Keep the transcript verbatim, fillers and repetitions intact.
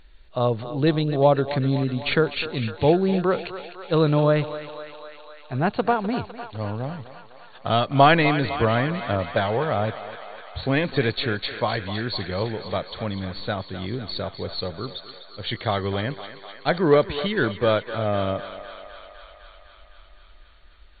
of Living Water Community Church in Bolingbrook, Illinois. And that's about me. All right. Uh, my name is Brian uh, Bauer. I planted a church five years ago, about twenty minutes south of you in the southwest suburbs of Chicagoland. I grew up here, but... Uh,